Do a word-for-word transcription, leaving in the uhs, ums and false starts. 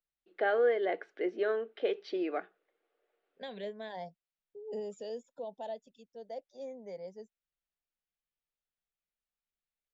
De la expresión qué chiva. No, hombre, es madre. Eso es como para chiquitos de kinder, eso es